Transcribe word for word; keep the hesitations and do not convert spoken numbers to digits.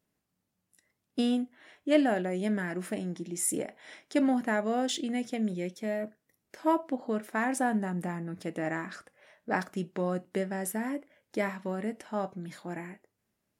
این یه لالایی معروف انگلیسیه که محتواش اینه که میگه که تاب بخور فرزندم در نوک درخت، وقتی باد بوزد گهواره تاب میخورد.